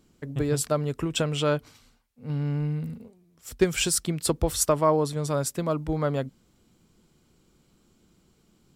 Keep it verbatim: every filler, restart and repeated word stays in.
jakby mhm. jest dla mnie kluczem, że mm, w tym wszystkim, co powstawało związane z tym albumem, jak